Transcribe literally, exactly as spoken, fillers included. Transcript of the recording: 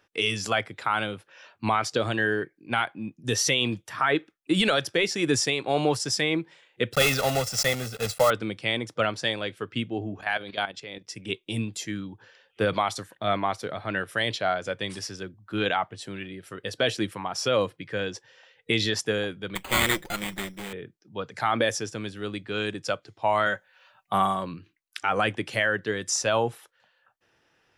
is like a kind of Monster Hunter, not the same type. You know, it's basically the same, almost the same. It plays almost the same as, as far as the mechanics, but I'm saying like for people who haven't gotten a chance to get into the Monster uh, Monster Hunter franchise, I think this is a good opportunity for, especially for myself, because it's just the the mechanic. I mean, the, the, what the combat system is really good. It's up to par. Um, I like the character itself.